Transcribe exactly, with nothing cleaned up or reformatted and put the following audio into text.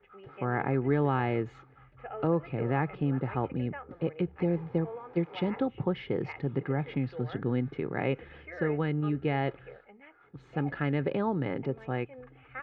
where I realize, okay, that came to help me. It, it, they're, they're, they're gentle pushes to the direction you're supposed to go into, right? So when you get some kind of ailment, it's like,